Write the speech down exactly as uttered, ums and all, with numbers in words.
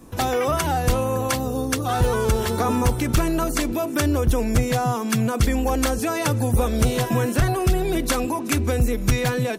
Ayo, ayo, ayo. Kama ukipenda usipopenda utumia, mnabingwa nazo ya kuvamia. Mwenzenu mimi changu kipenzi pia.